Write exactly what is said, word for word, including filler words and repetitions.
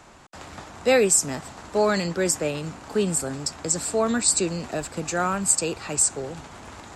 Barry Smith, born in Brisbane, Queensland, is a former student of Kedron State High School.